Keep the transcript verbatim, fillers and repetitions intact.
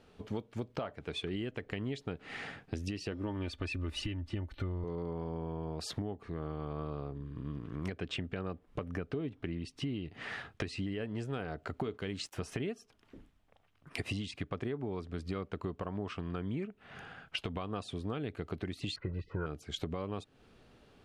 Вот, вот, вот так это все. И это, конечно, здесь огромное спасибо всем тем, кто смог этот чемпионат подготовить, привести. То есть я не знаю, какое количество средств физически потребовалось бы сделать такой промоушен на мир, чтобы о нас узнали как о туристической дестинации, чтобы о нас